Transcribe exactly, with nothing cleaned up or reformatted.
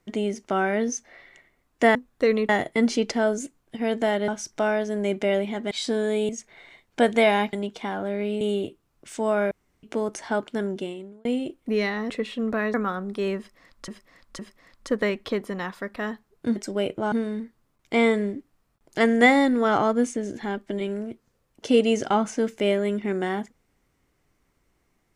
these bars that they're new, uh, and she tells her that it's bars and they barely have any calories, but they're actually calories for people to help them gain weight. Yeah, nutrition bars her mom gave to to to the kids in Africa. It's weight loss. Mm-hmm. And and then while all this is happening, Katie's also failing her math.